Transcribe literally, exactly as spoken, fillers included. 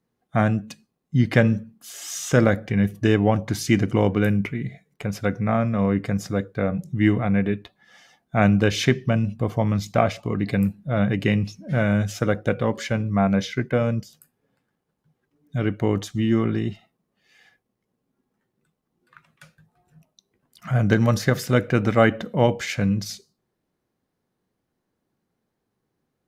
And you can select, you know, if they want to see the global entry, you can select none, or you can select um, view and edit. And the shipment performance dashboard, you can uh, again uh, select that option, manage returns, reports visually. And then once you have selected the right options,